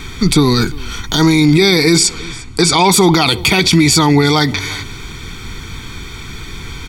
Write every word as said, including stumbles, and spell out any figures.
to it. I mean, yeah, it's it's also got to catch me somewhere. Like,